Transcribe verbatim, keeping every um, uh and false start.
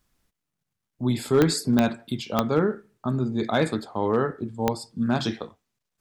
We first met each other under the Eiffel Tower. It was magical.